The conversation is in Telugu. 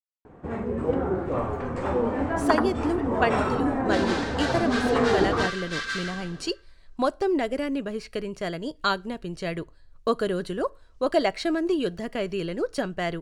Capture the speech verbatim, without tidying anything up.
సయ్యద్లు, పండితులు మరియు ఇతర ముస్లిం కళాకారులను మినహాయించి మొత్తం నగరాన్ని బహిష్కరించాలని ఆజ్ఞాపించాడు. ఒక రోజులో ఒక లక్ష మంది యుద్ధ ఖైదీలను చంపారు.